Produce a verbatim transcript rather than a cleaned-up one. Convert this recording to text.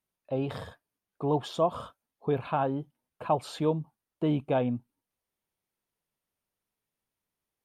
Eich, glywsoch, hwyrhau, calsiwm, deugain.